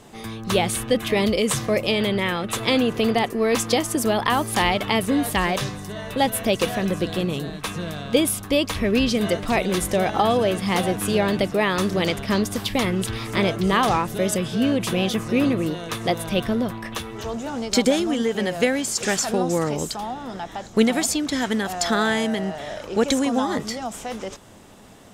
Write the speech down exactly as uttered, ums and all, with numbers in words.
Yes, the trend is for in and out, anything that works just as well outside as inside. Let's take it from the beginning. This big Parisian department store always has its ear on the ground when it comes to trends, and it now offers a huge range of greenery. Let's take a look. Today we live in a very stressful world. We never seem to have enough time, and what do we want?